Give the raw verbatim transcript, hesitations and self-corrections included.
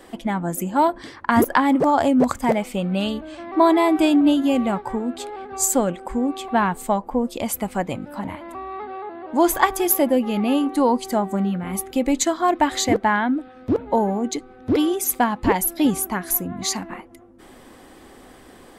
تکنوازی ها از انواع مختلف نی مانند نی لاکوک، سولکوک و فاکوک استفاده می کند. وسعت صدای نی دو اکتاو و نیم است که به چهار بخش بم، اوج، قیس و پس قیس تقسیم می شود.